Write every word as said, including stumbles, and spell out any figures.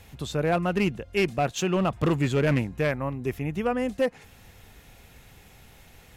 se Real Madrid e Barcellona provvisoriamente, eh, non definitivamente,